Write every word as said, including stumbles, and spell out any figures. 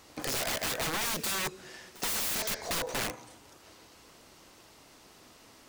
Because I, I really do, this is such a core point.